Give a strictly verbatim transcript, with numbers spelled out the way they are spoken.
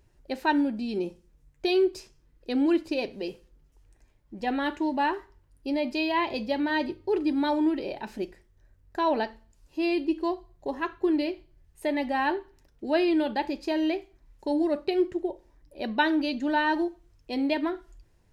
e fannu diine tengti e muriteɓe. Jama Touba ina jeeya e jamaaji ɓurdi mawnude e Afrique. Kaolack heedi ko ko hakkunde Sénégal wayno date celle ko wuro tengtugo e bange julaagu e ndema